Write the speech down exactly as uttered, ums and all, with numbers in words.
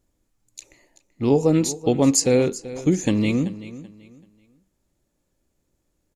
Lorenz-Obernzell-Prüfening